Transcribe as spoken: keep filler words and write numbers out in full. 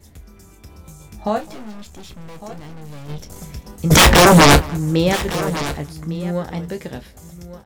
Heute möchte ich mit in eine Welt, in der Arbeit mehr bedeutet als nur ein Begriff.